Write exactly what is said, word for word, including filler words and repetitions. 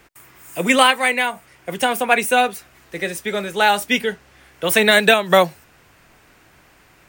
Are we live right now? Every time somebody subs, they get to speak on this loudspeaker. Don't say nothing dumb, bro.